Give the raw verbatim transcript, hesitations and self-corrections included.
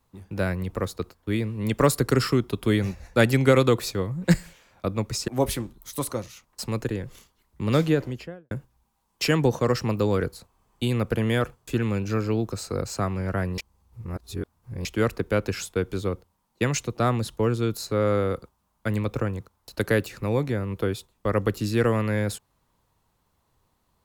Да, не просто Татуин. Не просто крышует Татуин. Один городок всего. Одно поселение. В общем, что скажешь? Смотри, многие отмечали, чем был хорош «Мандалорец». И, например, фильмы Джорджа Лукаса самые ранние. Четвертый, пятый, шестой эпизод. Тем, что там используется аниматроник. Это такая технология, ну то есть роботизированные